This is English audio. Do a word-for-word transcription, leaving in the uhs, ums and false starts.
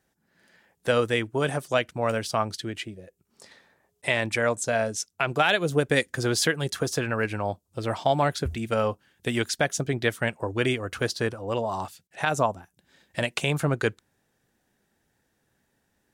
though they would have liked more of their songs to achieve it. And Gerald says, I'm glad it was Whip It because it was certainly twisted and original. Those are hallmarks of Devo, that you expect something different or witty or twisted, a little off. It has all that. And it came from a good